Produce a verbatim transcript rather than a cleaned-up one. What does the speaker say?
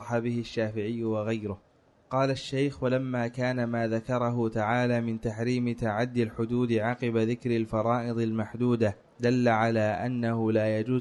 به الشافعي وغيره. قال الشيخ: ولما كان ما ذكره تعالى من تحريم تعدي الحدود عقب ذكر الفرائض المحدودة دل على أنه لا يجوز